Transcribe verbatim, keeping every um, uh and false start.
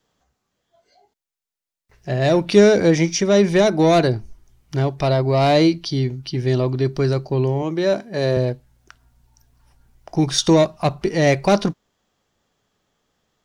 É o que a gente vai ver agora, né? O Paraguai, que, que vem logo depois da Colômbia, é, conquistou a, a, é, quatro